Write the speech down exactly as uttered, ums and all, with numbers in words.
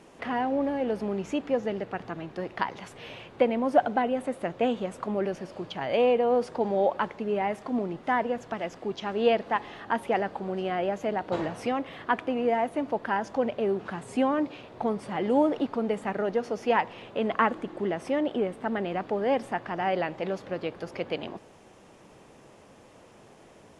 cada uno de los municipios del departamento de Caldas. Tenemos varias estrategias como los escuchaderos, como actividades comunitarias para escucha abierta hacia la comunidad y hacia la población, actividades enfocadas con educación, con salud y con desarrollo social en articulación y de esta manera poder sacar adelante los proyectos que tenemos.